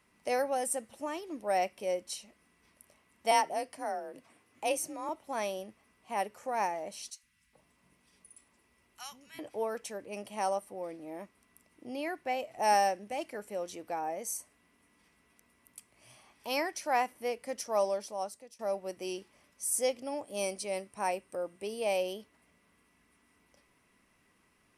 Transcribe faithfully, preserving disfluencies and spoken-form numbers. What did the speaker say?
There was a plane wreckage that occurred. A small plane had crashed. Oakman Orchard in California, near ba uh, Bakerfield, you guys. Air traffic controllers lost control with the signal engine Piper B A